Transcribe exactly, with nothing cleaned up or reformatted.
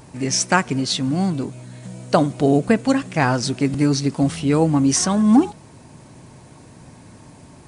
destaque neste mundo, tampouco é por acaso que Deus lhe confiou uma missão muito